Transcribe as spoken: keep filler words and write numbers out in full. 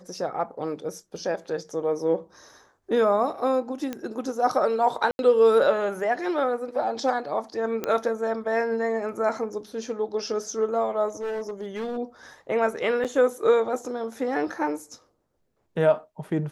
sich ja ab und ist beschäftigt oder so. Ja, äh, gute, gute Sache. Und noch andere äh, Serien, weil da sind wir anscheinend auf dem, auf derselben Wellenlänge in Sachen so psychologische Thriller oder so, so wie You. Irgendwas ähnliches, äh, was du mir empfehlen kannst? Ja, auf jeden